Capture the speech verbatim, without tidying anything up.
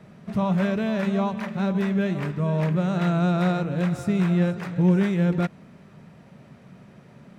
طاهره یا حبیبه داور، انسیه حوریه